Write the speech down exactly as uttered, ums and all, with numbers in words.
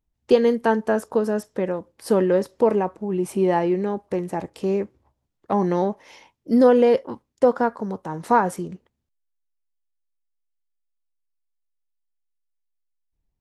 tienen tantas cosas, pero solo es por la publicidad y uno pensar que a uno no le toca como tan fácil.